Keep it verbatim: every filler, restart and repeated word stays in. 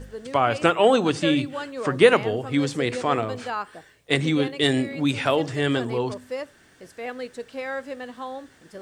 bias. Not only was he forgettable, he was made fun of, and he was, and we held him in low. His family took care of him at home until